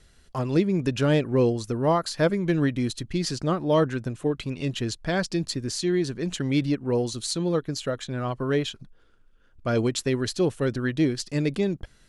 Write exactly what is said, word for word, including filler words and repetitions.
On leaving the giant rolls, the rocks, having been reduced to pieces not larger than fourteen inches, passed into the series of intermediate rolls of similar construction and operation, by which they were still further reduced, and again